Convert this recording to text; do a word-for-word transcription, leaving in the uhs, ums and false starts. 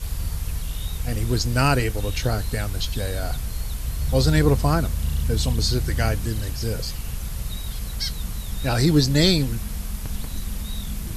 And he was not able to track down this J I. Wasn't able to find him. It was almost as if the guy didn't exist. Now, he was named